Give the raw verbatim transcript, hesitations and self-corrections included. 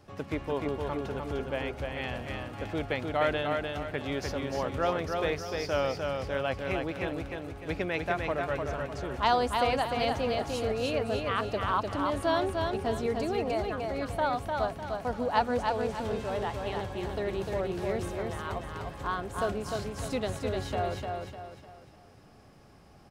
The people who come to the food bank and the food bank garden could use some more growing space, so they're like, hey, we can we can we can make that part of our design too. I always say that planting a tree is an act of optimism because you're doing it not for yourself, but for whoever's going to enjoy that canopy thirty, forty years from now. Um, so these students really showed.